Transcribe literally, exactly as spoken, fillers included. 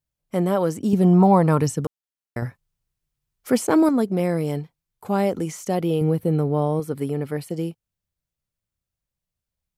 and that was even more noticeable here. For someone like Marion, quietly studying within the walls of the university,